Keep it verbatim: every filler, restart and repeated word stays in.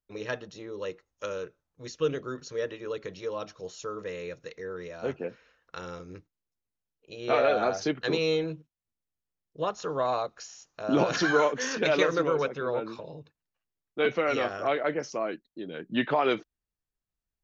and we had to do like a we split into groups and we had to do like a geological survey of the area. Okay. Um, yeah, oh, that's super cool. I mean, lots of rocks. Uh, lots of rocks. Yeah, I can't remember what they're all called. No, fair yeah. enough. I, I guess like, you know, you kind of